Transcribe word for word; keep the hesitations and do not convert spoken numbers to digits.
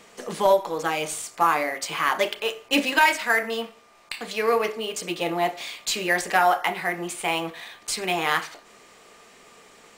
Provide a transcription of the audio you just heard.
vocals I aspire to have. Like, if you guys heard me, if you were with me to begin with two years ago and heard me sing two and a half